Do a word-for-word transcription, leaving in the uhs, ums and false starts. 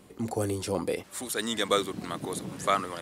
mkoani Njombe. Fursa nyingi ambazo tunakosa, mfano